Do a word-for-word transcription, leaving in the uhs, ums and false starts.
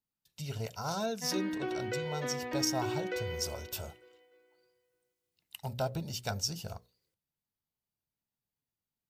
die real sind und an die man sich besser halten sollte. Und da bin ich ganz sicher,